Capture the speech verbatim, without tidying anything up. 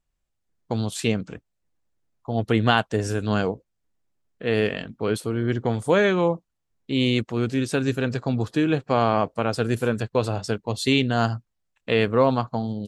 como siempre, como primates de nuevo. Eh, puede sobrevivir con fuego y puede utilizar diferentes combustibles pa- para hacer diferentes cosas, hacer cocinas, eh, bromas con,